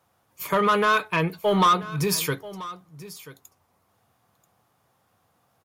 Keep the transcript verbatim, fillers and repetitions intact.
Fermanagh and Omagh District.